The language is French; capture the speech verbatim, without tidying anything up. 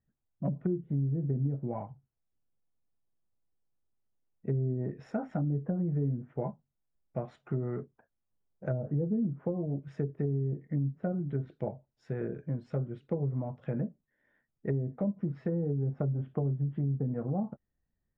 On peut utiliser des miroirs. Et ça, ça m'est arrivé une fois parce que euh, il y avait une fois où c'était une salle de sport. C'est une salle de sport où je m'entraînais. Et comme tu sais, les salles de sport, ils utilisent des miroirs.